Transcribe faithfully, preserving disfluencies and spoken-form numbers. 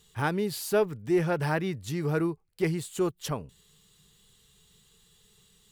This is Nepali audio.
हामी सब देहधारी जीवहरू केही सोच्छौँ।